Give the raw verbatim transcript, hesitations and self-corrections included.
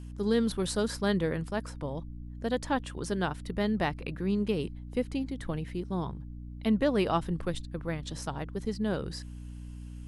The limbs were so slender and flexible that a touch was enough to bend back a green gate fifteen to twenty feet long, and Billy often pushed a branch aside with his nose.